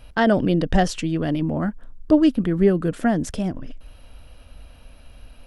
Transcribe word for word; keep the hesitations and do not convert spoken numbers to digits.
I don't mean to pester you anymore, but we can be real good friends, can't we?